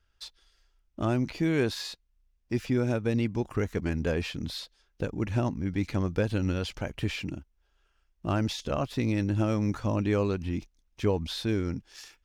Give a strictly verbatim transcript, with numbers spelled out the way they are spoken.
I'm curious if you have any book recommendations that would help me become a better nurse practitioner. I'm starting in home cardiology job soon,